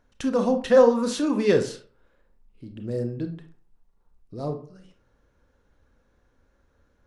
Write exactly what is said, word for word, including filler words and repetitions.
To the Hotel Vesuvius, he demanded loudly.